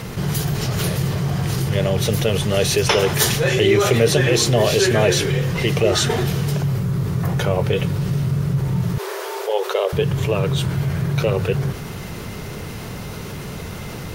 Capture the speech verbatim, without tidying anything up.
You know, sometimes nice is like a euphemism. It's not. It's nice. B plus. Carpet. More carpet. Flags. Carpet.